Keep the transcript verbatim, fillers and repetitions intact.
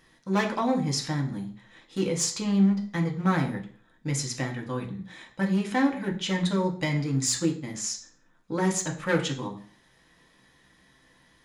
Like all his family, he esteemed and admired Missus van der Luyden, but he found her gentle, bending sweetness less approachable.